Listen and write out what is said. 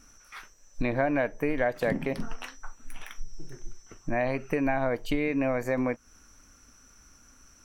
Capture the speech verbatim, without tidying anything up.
nửa là tí là chả kia này tí nào chi nữa xem một